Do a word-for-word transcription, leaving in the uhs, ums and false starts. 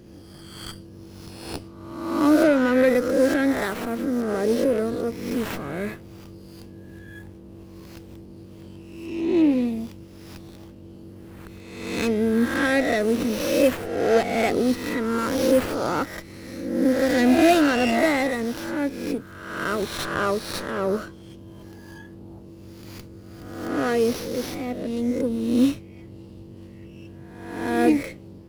Man will de koran dapat membantu people. And part that we can pay for, that we cannot pay for. Because I'm laying on a bed and it's hard to... Ow, ow, ow. Why is this happening to me? Ugh.